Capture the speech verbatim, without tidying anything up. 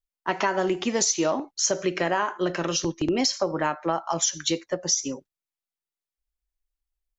A cada liquidació s'aplicarà la que resulti més favorable al subjecte passiu.